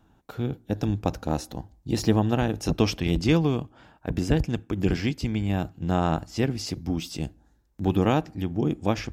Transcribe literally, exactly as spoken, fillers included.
к этому подкасту. Если вам нравится то, что я делаю, обязательно поддержите меня на сервисе Boosty. Буду рад любой вашей